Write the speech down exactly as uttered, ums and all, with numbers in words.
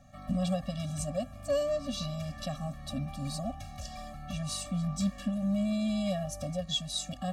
Moi, je m'appelle Elisabeth, j'ai quarante-deux ans. Je suis diplômée, c'est-à-dire que je suis